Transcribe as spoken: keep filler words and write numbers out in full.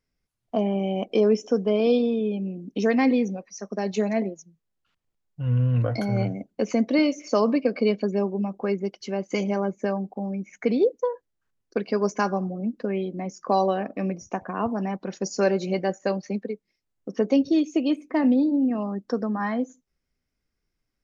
É, eu estudei jornalismo, eu fiz faculdade de jornalismo. Hum, bacana. É, eu sempre soube que eu queria fazer alguma coisa que tivesse relação com escrita, porque eu gostava muito e na escola eu me destacava, né? Professora de redação sempre, você tem que seguir esse caminho e tudo mais.